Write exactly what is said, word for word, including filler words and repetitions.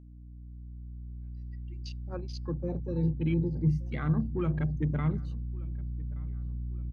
Una delle principali scoperte del periodo cristiano fu la cattedrale.